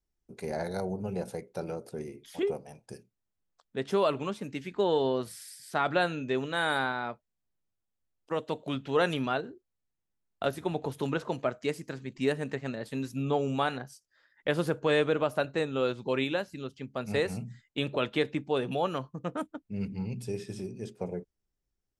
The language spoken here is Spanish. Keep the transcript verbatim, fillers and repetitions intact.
que haga uno le afecta al otro y Sí. mutuamente. De hecho, algunos científicos hablan de una protocultura animal, así como costumbres compartidas y transmitidas entre generaciones no humanas. Eso se puede ver bastante en los gorilas y en los chimpancés Ujú, y en cualquier tipo de mono. ujú, sí, sí, sí, es correcto.